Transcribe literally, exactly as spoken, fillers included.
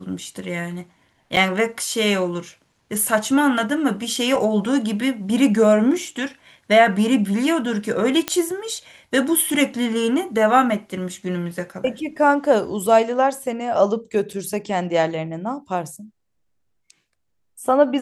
yapılmıştır yani. Yani ve şey olur. E saçma, anladın mı? Bir şeyi olduğu gibi biri görmüştür veya biri biliyordur ki öyle çizmiş ve bu sürekliliğini devam ettirmiş günümüze kadar. Peki kanka, uzaylılar seni alıp götürse kendi yerlerine ne yaparsın? Sana bir